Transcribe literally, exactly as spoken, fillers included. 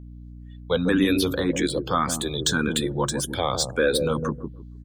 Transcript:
When millions of ages are past in eternity, what is past bears no proportion.